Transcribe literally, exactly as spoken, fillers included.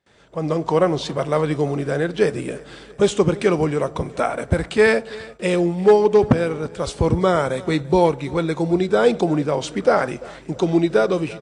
quando ancora non si parlava di comunità energetiche. Questo perché lo voglio raccontare? Perché è un modo per trasformare quei borghi, quelle comunità in comunità ospitali, in comunità dove ci